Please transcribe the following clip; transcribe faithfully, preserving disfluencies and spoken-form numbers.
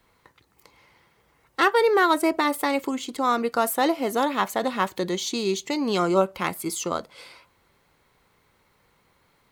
اولین مغازه بستنی فروشی تو آمریکا سال هزار و هفتصد و هفتاد و شش تو نیویورک تأسیس شد